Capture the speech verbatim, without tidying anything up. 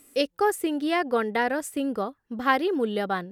ଏକଶିଙ୍ଗିଆ ଗଣ୍ଡାର ଶିଙ୍ଗ ଭାରି ମୂଲ୍ୟବାନ୍ ।